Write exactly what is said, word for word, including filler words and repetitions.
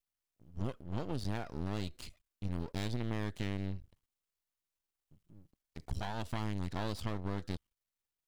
what what was that like, you know, as an American, qualifying, like all this hard work, this